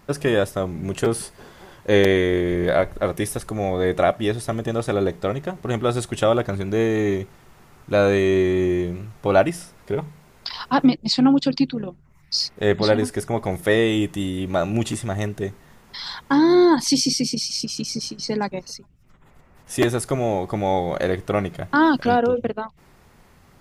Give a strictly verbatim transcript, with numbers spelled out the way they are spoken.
Es que hasta muchos eh, ar- artistas como de trap y eso están metiéndose a la electrónica. Por ejemplo, ¿has escuchado la canción de la de Polaris, creo? Ah, me, me suena mucho el título. S- Eh, Me suena. Polaris, que es como con Fate y ma- muchísima gente. Ah, sí, sí, sí, sí, sí, sí, sí, sí, sí, sé la que es, sí. Sí, esa es como, como electrónica. Ah, claro, es Entonces, verdad.